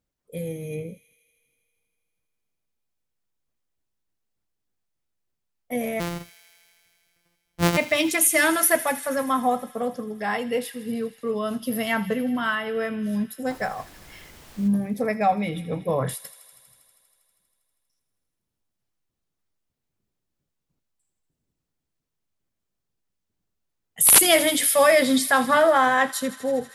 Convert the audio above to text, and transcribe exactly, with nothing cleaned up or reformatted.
É, de repente, esse ano você pode fazer uma rota para outro lugar e deixa o Rio para o ano que vem, abril, maio, é muito legal. Muito legal mesmo, eu gosto. Sim, a gente foi, a gente estava lá, tipo,